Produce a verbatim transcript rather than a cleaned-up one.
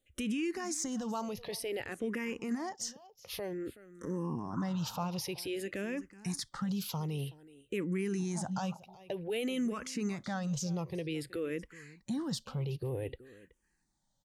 Did you guys see the one with Christina Applegate in it from oh, maybe five or six years ago? It's pretty funny. It really is. I, I went in watching it going, this is not going to be as good. It was pretty good.